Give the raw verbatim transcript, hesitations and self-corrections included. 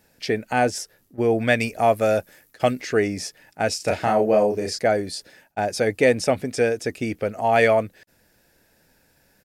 as will many other countries, as to how well this goes. Uh, so again, something to, to keep an eye on.